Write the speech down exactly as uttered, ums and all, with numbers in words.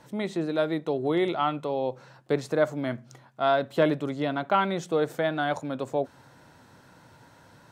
ρυθμίσεις, δηλαδή το wheel, αν το περιστρέφουμε, ποια λειτουργία να κάνει. Στο εφ ένα έχουμε το focus